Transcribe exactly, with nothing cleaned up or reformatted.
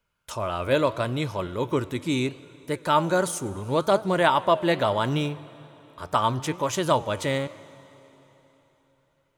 थळाव्या लोकांनी हल्लो करतकीर ते कामगार सोडून वतात मरे आपापल्या गांवांनी. आतां आमचें कशें जावपाचें?